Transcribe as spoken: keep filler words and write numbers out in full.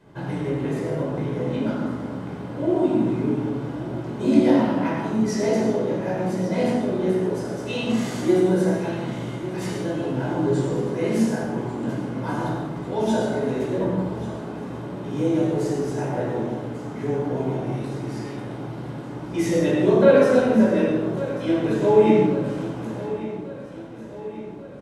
Antidepresivo antihipertensivo. Uy, uy, uy. Y ya, aquí dice esto, y acá dices esto, y esto es así, y esto es acá. Así me tomaron de sorpresa por unas malas cosas que le dieron. Y ella pues se desarrolló. Yo voy a Dios, dice. Y se metió otra vez al pensamiento y empezó a oír.